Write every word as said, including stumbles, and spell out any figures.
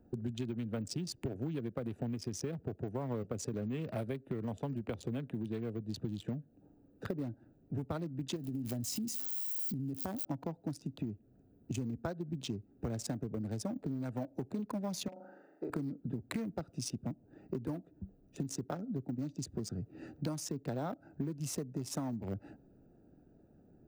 le budget deux mille vingt-six, pour vous, il n'y avait pas les fonds nécessaires pour pouvoir passer l'année avec l'ensemble du personnel que vous avez à votre disposition? Très bien. Vous parlez de budget deux mille vingt-six, il n'est pas encore constitué. Je n'ai pas de budget, pour la simple et bonne raison que nous n'avons aucune convention, d'aucun participant, et donc je ne sais pas de combien je disposerai. Dans ces cas-là, le dix-sept décembre,